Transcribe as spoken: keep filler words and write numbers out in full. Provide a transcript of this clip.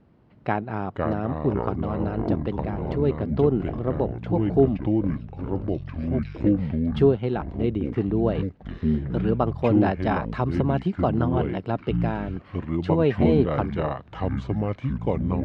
การอาบน้ำอุ่นก่อนนอนนั้นจะเป็นการช่วยกระตุ้นระบบควบคุมระบบควบคุมช่วยให้หลับได้ดีขึ้นด้วยหรือบางคนอาจจะทำสมาธิก่อนนอนนะครับเป็นการช่วยให้ผ่อนทำสมาธิก่อนนอน